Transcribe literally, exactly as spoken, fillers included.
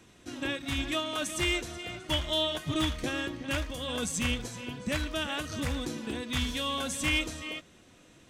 نریاسی با آبرو کن نبازی دل بر خون نریاسی